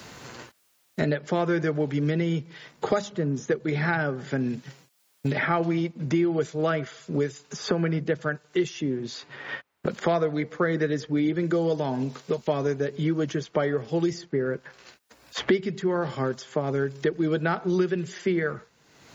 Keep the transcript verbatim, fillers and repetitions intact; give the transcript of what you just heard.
And that, Father, there will be many questions that we have and, and how we deal with life with so many different issues. But, Father, we pray that as we even go along, Father, that you would just by your Holy Spirit speak into our hearts, Father, that we would not live in fear,